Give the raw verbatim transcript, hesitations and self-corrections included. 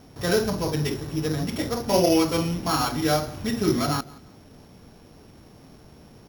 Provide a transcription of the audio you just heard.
แกเลิกทำตัวเป็นเด็กสักทีได้ไหมที่แกก็โตจนป่าเดียวไม่ถึงแล้วนะ